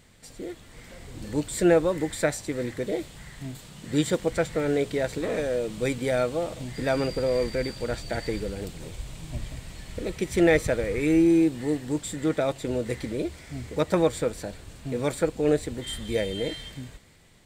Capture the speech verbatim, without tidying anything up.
books नेब books आसी बोल करे दुई सौ पचास टका नहीं कि आसले बही दिया हम पिला मनकर ऑलरेडी पढ़ा स्टार्ट हो गला हेल्ले किसी ना सर यही बुक्स जोटा अच्छे मुझे देखनी गत वर्ष सर ए वर्ष कौन सी बुक्स दिया है